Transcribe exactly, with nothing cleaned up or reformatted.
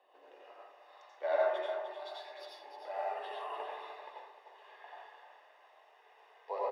Batteries.